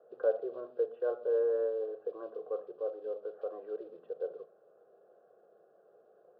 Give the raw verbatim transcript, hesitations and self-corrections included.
aplicativ în special pe segmentul constituabil de persoane juridice pentru